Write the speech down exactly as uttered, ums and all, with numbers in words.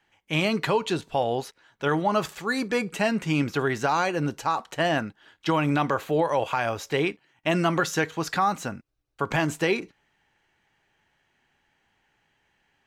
and coaches polls, they're one of three Big Ten teams to reside in the top ten, joining number four Ohio State and number six Wisconsin. For Penn State,